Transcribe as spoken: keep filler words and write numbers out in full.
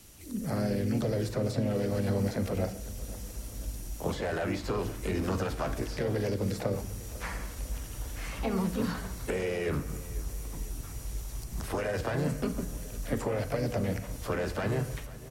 Eh, nunca la he visto a la señora Begoña Gómez en Ferraz. O sea, la ha visto en otras partes. Creo que ya le he contestado. En Moncloa. Eh, ¿Fuera de España? Fuera de España también. ¿Fuera de España?